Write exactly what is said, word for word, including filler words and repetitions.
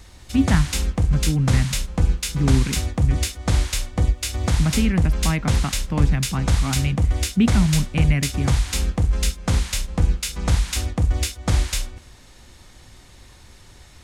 Mitä mä tunnen juuri nyt? Kun mä siirryn tästä paikasta toiseen paikkaan, niin mikä on mun energia?